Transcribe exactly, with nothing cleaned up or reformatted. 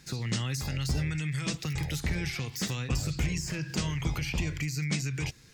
So nice, wenn das Eminem hört, dann gibt es Killshot zwei. Was für please sit down, gucke stirbt diese miese Bitch.